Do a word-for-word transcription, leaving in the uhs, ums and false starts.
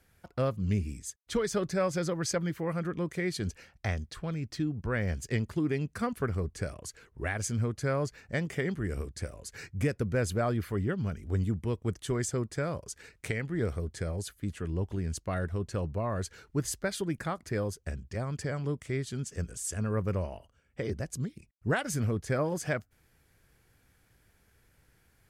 of me's. Choice Hotels has over seventy-four hundred locations and twenty-two brands, including Comfort Hotels, Radisson Hotels, and Cambria Hotels. Get the best value for your money when you book with Choice Hotels. Cambria Hotels feature locally inspired hotel bars with specialty cocktails and downtown locations in the center of it all. Hey, that's me. Radisson Hotels have